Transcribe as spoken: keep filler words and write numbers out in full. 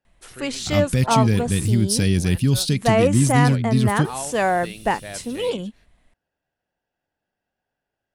Fishes I bet you that, that he would say is that if you'll stick to the, these, these are, these are an answer back to me.